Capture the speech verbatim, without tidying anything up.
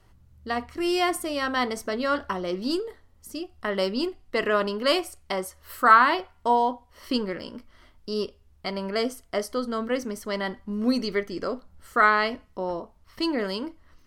La cría se llama en español alevín, ¿sí? Alevín, pero en inglés es fry o fingerling. Y en inglés estos nombres me suenan muy divertidos, fry o fingerling,